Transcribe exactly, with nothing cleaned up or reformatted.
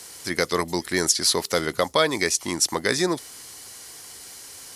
среди которых был клиентский софт авиакомпаний, гостиниц, магазинов.